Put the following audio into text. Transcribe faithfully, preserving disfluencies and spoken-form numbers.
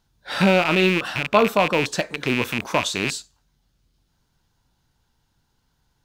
Uh, I mean, both our goals technically were from crosses.